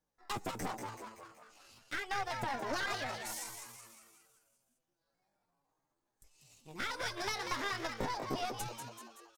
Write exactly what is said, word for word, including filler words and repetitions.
ethical. I know that they're liars. And I wouldn't let them behind the pulpit.